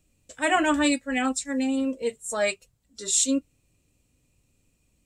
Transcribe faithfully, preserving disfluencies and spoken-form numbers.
I don't know how you pronounce her name. It's like Deshinka.